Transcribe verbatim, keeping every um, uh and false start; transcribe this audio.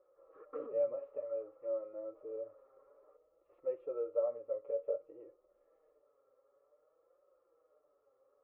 Yeah, my stamina's gone now too. Just make sure those zombies don't catch up to you.